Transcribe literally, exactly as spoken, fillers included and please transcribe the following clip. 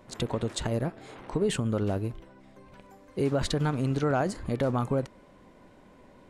কত ছায়রা, খুবই সুন্দর লাগে। এই বাসটার নাম ইন্দ্ররাজ, এটা বাঁকুড়া